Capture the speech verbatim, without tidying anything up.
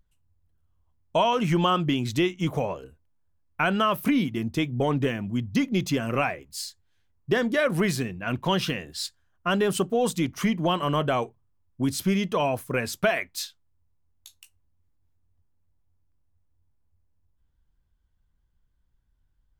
All human beings dey equal, and na free dem take born dem with dignity and rights. Dem get reason and conscience, and dem suppose dey treat one another with spirit of respect.